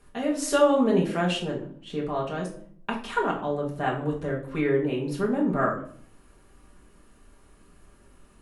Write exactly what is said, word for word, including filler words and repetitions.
I have so many freshmen, she apologized. I cannot all of them with their queer names remember.